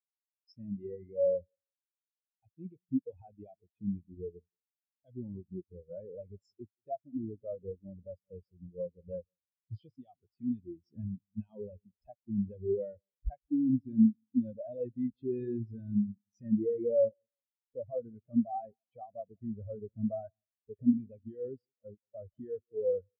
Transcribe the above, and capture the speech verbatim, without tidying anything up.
San Diego. I think if people had the opportunity, they would, everyone would move here, right? Like it's it's definitely regarded as one of the best places in the world to live. It's just the opportunities, and now we're like tech booms everywhere. Tech booms in you know the L A beaches and San Diego, they're harder to come by. Job opportunities are harder to come by. The companies like yours are, are here for